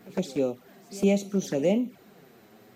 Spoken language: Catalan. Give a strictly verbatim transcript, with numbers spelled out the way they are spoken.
Notificació, si és procedent,